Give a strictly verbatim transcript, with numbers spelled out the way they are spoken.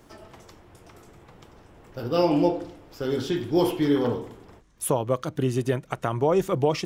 Тогда он мог совершить госпереворот. Собак президент Атамбоев bosh